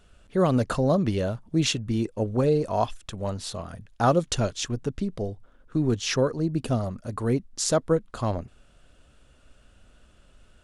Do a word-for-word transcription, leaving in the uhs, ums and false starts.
Here on the Columbia, we should be away off to one side, out of touch with the people who would shortly become a great separate common.